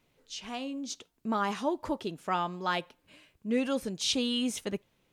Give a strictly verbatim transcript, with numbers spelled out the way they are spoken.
changed my whole cooking from like noodles and cheese for the